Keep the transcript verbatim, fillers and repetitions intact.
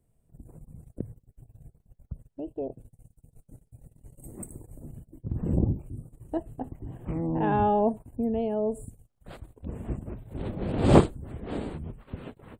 Make it. Ow, your nails.